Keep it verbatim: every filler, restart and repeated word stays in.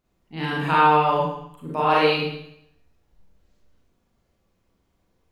and how your body